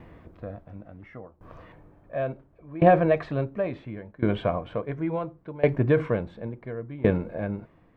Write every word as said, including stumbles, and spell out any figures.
and, and the shore. And we have an excellent place here in Curaçao. So if we want to make the difference in the Caribbean and